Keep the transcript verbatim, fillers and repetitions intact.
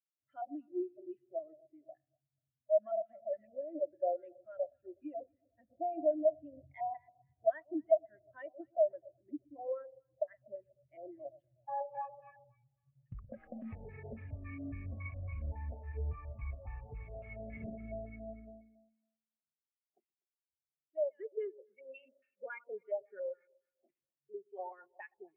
How do we use the leaf blower to do that? Well, Modify Hemingway will be going to make product review, and today we're looking at Black and Decker's high performance leaf blower, vacuum, and mulch. So this is the Black and Decker leaf blower vacuum.